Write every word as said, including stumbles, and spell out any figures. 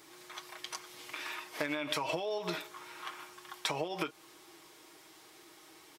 And then to hold, to hold the